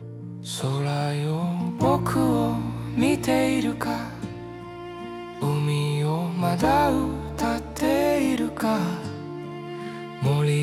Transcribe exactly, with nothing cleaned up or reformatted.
空よ僕を見ているか、海をまだ歌っているか、森